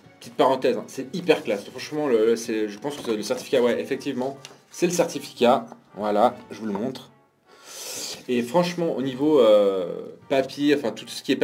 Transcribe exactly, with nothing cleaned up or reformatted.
Petite parenthèse, hein, c'est hyper classe. Franchement, le, je pense que c'est le certificat, ouais, effectivement, c'est le certificat. Voilà, je vous le montre. Et franchement, au niveau euh, papier, enfin tout ce qui est